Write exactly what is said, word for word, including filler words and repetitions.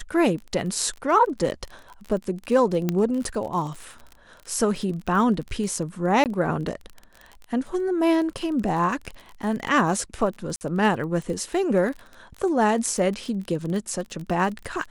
scraped and scrubbed it, but the gilding wouldn't go off. So he bound a piece of rag round it, and when the man came back and asked what was the matter with his finger, the lad said he'd given it such a bad cut